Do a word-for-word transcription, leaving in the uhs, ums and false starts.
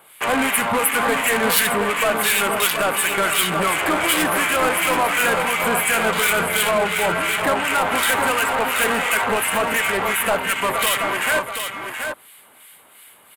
А люди просто хотели жить, улыбаться и наслаждаться каждым днем. Кому не хотелось снова, блядь, лучше стены бы разбивал бомб. Кому нахуй хотелось повторить, так вот смотри, блядь, и ставь на повтор.